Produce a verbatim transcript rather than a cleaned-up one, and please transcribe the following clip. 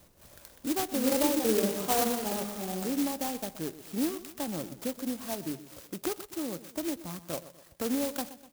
岩手上大学横浜大学群馬大学泌尿器科の医局に入り、医局長を務めた後、富岡